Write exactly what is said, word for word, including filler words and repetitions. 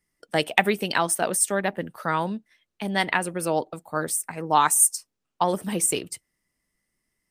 like everything else that was stored up in Chrome. And then as a result, of course, I lost all of my saved